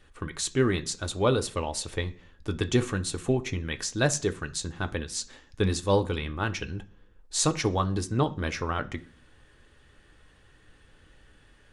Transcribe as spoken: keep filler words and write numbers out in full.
from experience as well as philosophy, that the difference of fortune makes less difference in happiness than is vulgarly imagined, such a one does not measure out